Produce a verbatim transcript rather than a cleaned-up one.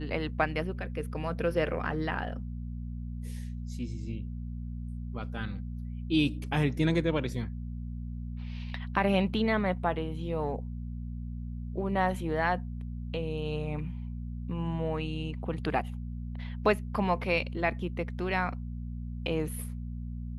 el Pan de Azúcar, que es como otro cerro al lado. Sí, sí, sí. Bacano. ¿Y Argentina qué te pareció? Argentina me pareció una ciudad eh, muy cultural. Pues como que la arquitectura es